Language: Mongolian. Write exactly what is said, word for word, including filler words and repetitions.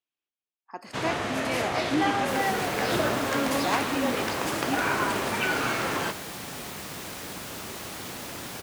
Хадагтай хэмжээр олон яг юм